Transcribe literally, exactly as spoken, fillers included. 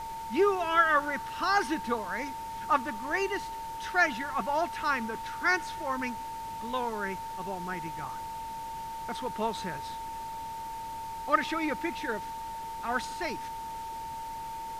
You are a repository of the greatest treasure of all time, the transforming glory of Almighty God. That's what Paul says. I want to show you a picture of our safe.